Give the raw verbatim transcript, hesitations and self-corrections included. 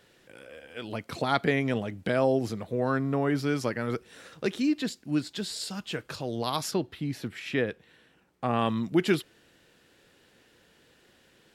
uh, like clapping and like bells and horn noises. Like I was like, he just was just such a colossal piece of shit. Um, which is